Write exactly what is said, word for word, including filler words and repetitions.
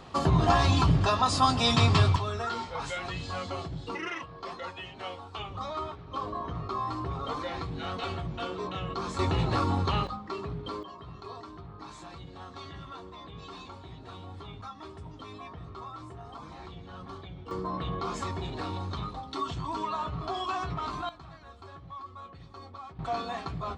Kama swangi limekole toujours l'amour est malade.